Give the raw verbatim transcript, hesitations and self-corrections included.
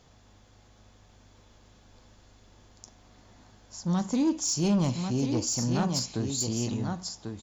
смотреть сеня федя семнадцатую серию